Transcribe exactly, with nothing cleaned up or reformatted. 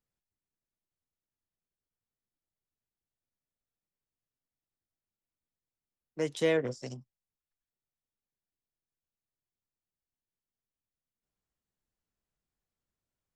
Qué chévere, sí.